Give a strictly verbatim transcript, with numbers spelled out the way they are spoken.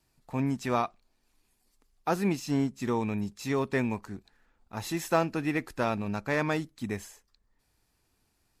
こんにちは。安住紳一郎の日曜天国、アシスタントディレクターの中山一輝です。